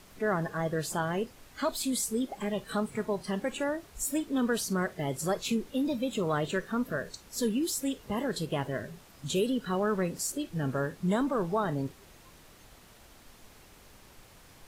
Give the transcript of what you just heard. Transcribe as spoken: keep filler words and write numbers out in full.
on either side helps you sleep at a comfortable temperature. Sleep Number smart beds let you individualize your comfort, so you sleep better together. J D Power ranks Sleep Number number one in